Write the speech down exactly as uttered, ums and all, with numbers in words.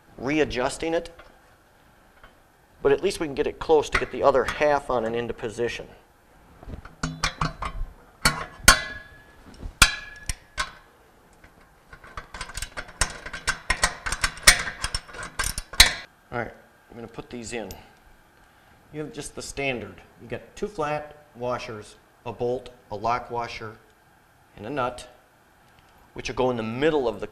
readjusting it. But at least we can get it close to get the other half on and into position. All right, I'm going to put these in. You have just the standard. You got two flat washers, a bolt, a lock washer, and a nut, which will go in the middle of the